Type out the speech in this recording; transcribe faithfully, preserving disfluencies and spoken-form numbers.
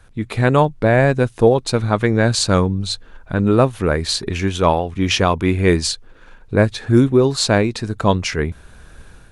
You cannot bear the thoughts of having their Solmes, and Lovelace is resolved you shall be his, let who will say to the contrary.